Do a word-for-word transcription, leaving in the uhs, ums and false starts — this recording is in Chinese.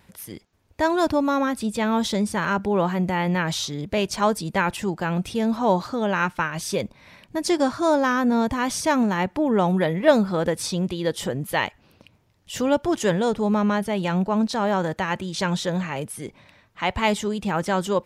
当勒托妈妈即将要生下阿波罗和戴安娜时，被超级大畜缸天后赫拉发现。那这个赫拉呢，她向来不容忍任何的情敌的存在，除了不准勒托妈妈在阳光照耀的大地上生孩子，还派出一条叫做